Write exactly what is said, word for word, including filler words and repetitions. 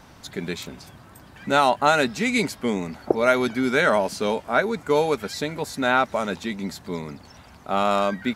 conditions. Now on a jigging spoon, what I would do there also, I would go with a single snap on a jigging spoon. Um,